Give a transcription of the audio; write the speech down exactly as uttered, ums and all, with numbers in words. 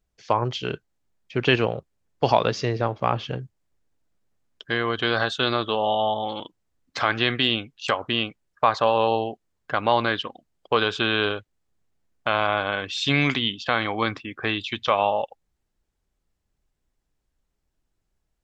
防止就这种不好的现象发生。所以我觉得还是那种常见病、小病、发烧、感冒那种，或者是呃心理上有问题，可以去找